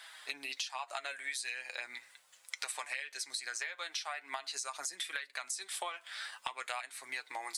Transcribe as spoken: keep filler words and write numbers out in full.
in die Chartanalyse ähm, davon hält, das muss jeder selber entscheiden. Manche Sachen sind vielleicht ganz sinnvoll, aber da informiert man uns